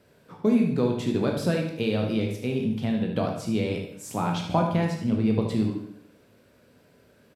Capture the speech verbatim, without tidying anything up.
Or you can go to the website, alexaincanada.ca slash podcast, and you'll be able to